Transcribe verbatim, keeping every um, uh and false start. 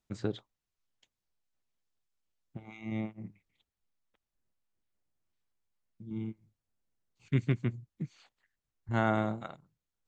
Sir. हम्म। हम्म। हाँ।